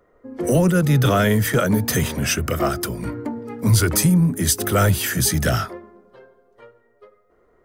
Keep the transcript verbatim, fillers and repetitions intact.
oder die drei für eine technische Beratung. Unser Team ist gleich für Sie da.